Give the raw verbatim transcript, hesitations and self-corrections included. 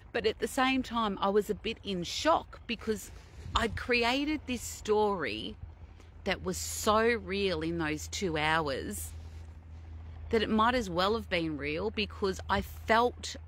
But at the same time, I was a bit in shock because I'd created this story that was so real in those two hours that it might as well have been real, because I felt